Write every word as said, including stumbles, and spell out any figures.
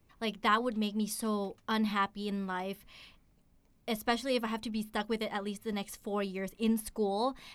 Like, that would make me so unhappy in life, especially if I have to be stuck with it at least the next four years in school.